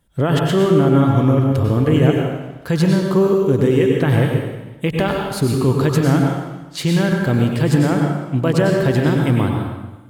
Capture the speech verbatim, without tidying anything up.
ᱨᱟᱥᱴᱨᱚ ᱱᱟᱱᱟ ᱦᱩᱱᱟᱹᱨ ᱫᱷᱚᱨᱚᱱ ᱨᱮᱭᱟᱜ ᱠᱷᱟᱡᱱᱟ ᱠᱚ ᱟᱹᱫᱟᱹᱭᱮᱫ ᱛᱟᱦᱮᱸᱫ, ᱮᱴᱟᱜ ᱥᱩᱞᱠᱚ ᱠᱷᱟᱡᱱᱟ, ᱪᱷᱤᱱᱟᱹᱨ ᱠᱟᱹᱢᱤ ᱠᱷᱟᱡᱱᱟ, ᱵᱟᱡᱟᱨ ᱠᱷᱟᱡᱱᱟ ᱮᱢᱟᱱ᱾